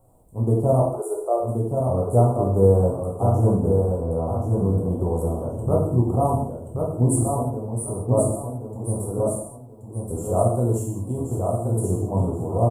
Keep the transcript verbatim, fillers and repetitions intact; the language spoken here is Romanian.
unde chiar am prezentat, unde chiar am teatru de agent de agent în ultimii douăzeci de ani. Practic lucram un sistem de măsurătoare, de înțeles, și altele și în timp și altele și cum am evoluat.